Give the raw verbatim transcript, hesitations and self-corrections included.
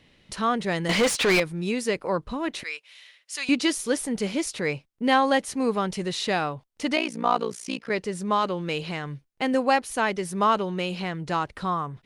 Tundra in the history of music or poetry, so you just listen to history. Now let's move on to the show. Today's model secret is Model Mayhem, and the website is model mayhem dot com.